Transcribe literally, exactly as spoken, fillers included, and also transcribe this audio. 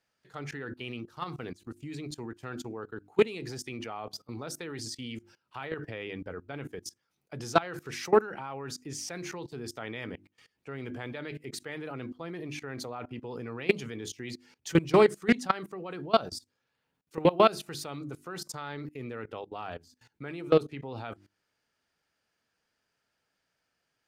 the country are gaining confidence, refusing to return to work or quitting existing jobs unless they receive higher pay and better benefits. A desire for shorter hours is central to this dynamic. During the pandemic, expanded unemployment insurance allowed people in a range of industries to enjoy free time for what it was. For what was, for some, the first time in their adult lives. Many of those people have